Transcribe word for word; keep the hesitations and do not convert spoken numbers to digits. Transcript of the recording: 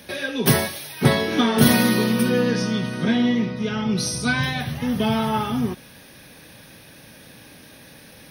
Malandro mesmo em frente a um certo bar.